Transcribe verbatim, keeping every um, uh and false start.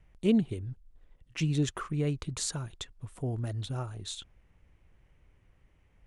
In him, Jesus created sight before men's eyes.